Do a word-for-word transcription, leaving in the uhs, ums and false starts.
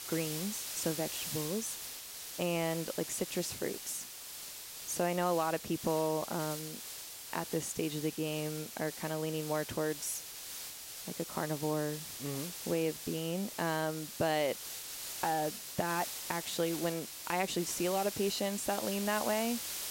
greens, so vegetables, and like citrus fruits. So I know a lot of people um, at this stage of the game are kind of leaning more towards like a carnivore mm-hmm. way of being. Um, but uh, that actually, when I actually see a lot of patients that lean that way,